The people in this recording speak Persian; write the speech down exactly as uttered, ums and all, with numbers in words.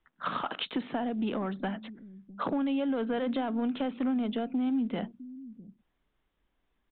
خاک تو سر بی ارزت. خونه یه لوزر جوون کسی رو نجات نمیده.